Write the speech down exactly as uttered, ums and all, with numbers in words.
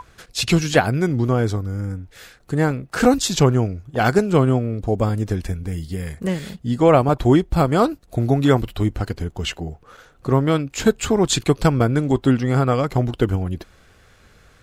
지켜주지 않는 문화에서는 그냥 크런치 전용, 야근 전용 법안이 될 텐데 이게 네. 이걸 아마 도입하면 공공기관부터 도입하게 될 것이고 그러면 최초로 직격탄 맞는 곳들 중에 하나가 경북대 병원이 돼.